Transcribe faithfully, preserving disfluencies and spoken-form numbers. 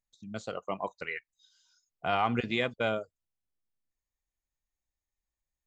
مثلا افلام اكتر يعني. آه عمرو دياب.